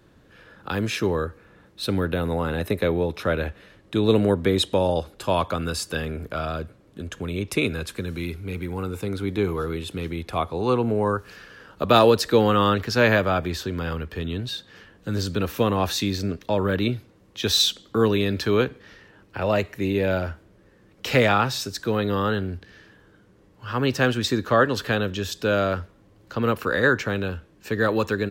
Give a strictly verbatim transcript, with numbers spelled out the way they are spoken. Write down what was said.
I'm sure somewhere down the line, I think I will try to do a little more baseball talk on this thing uh, in twenty eighteen. That's going to be maybe one of the things we do, where we just maybe talk a little more about what's going on, because I have obviously my own opinions. And this has been a fun off season already, just early into it. I like the uh, chaos that's going on, and how many times we see the Cardinals kind of just uh, coming up for air, trying to figure out what they're going to